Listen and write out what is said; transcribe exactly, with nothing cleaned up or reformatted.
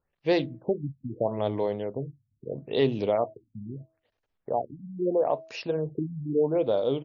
Ve çok güçlü insanlarla oynuyordum. Yani elli lira, altmış lira. Ya böyle altmış liranın sekiz lira oluyor da öbür